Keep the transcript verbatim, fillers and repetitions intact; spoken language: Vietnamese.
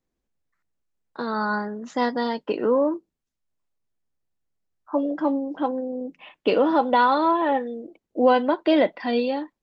Ờ, sao ta kiểu không không không kiểu hôm đó quên mất cái lịch thi á,